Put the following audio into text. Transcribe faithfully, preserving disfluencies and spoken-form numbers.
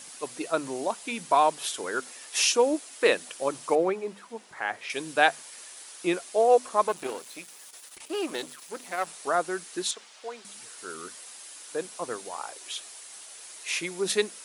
of the unlucky Bob Sawyer so bent on going into a passion that, in all probability, payment would have rather disappointed her than otherwise. She was in